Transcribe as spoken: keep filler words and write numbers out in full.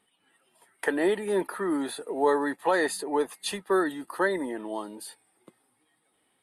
Canadian crews were replaced with cheaper Ukrainian ones.